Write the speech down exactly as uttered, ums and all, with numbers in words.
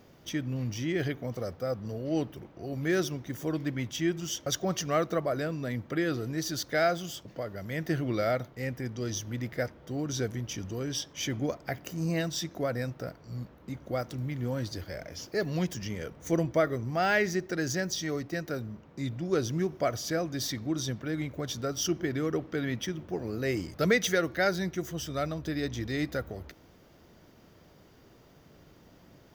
tido num dia, recontratado no outro, ou mesmo que foram demitidos, mas continuaram trabalhando na empresa. Nesses casos, o pagamento irregular entre dois mil e quatorze a vinte e dois chegou a quinhentos e quarenta e quatro milhões de reais. É muito dinheiro. Foram pagos mais de trezentas e oitenta e duas mil parcelas de seguros-desemprego em quantidade superior ao permitido por lei. Também tiveram casos em que o funcionário não teria direito a qualquer